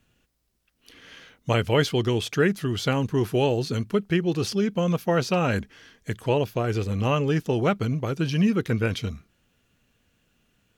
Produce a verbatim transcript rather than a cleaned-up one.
My voice will go straight through soundproof walls and put people to sleep on the far side. It qualifies as a non-lethal weapon by the Geneva Convention.